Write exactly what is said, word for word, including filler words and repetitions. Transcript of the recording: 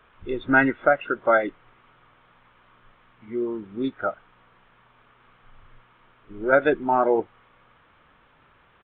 is manufactured by Eureka. Revit model